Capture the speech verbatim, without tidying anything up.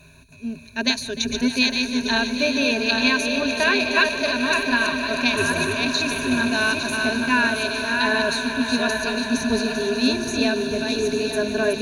Adesso ci potete uh, vedere e ascoltare parte della nostra orchestra, semplicissima da scaricare uh, su tutti i vostri dispositivi, sia per chi utilizza Android